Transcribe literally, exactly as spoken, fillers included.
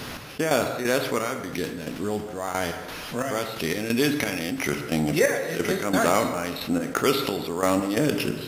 Yeah, see, that's what I'd be getting at, real dry, right. crusty, and it is kind of interesting if, yeah, it, if it comes nice. out nice and the crystals around the edges.